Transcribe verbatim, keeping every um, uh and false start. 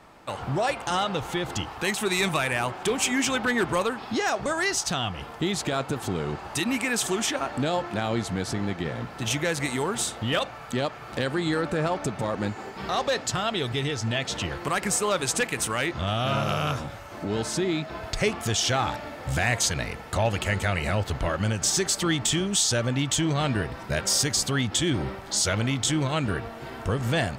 Right on the fifty. Thanks for the invite, Al. Don't you usually bring your brother? Yeah, where is Tommy? He's got the flu. Didn't he get his flu shot? Nope, now he's missing the game. Did you guys get yours? Yep. Yep, every year at the health department. I'll bet Tommy will get his next year. But I can still have his tickets, right? Uh, we'll see. Take the shot. Vaccinate. Call the Kent County Health Department at six three two, seven two zero zero. That's six three two, seven two zero zero. Prevent